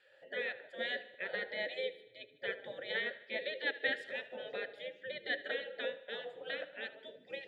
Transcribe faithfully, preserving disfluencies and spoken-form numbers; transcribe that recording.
actuelle à la dérive dictatoriale que l'U D P S a combattu plus de trente ans en voulant à tout prix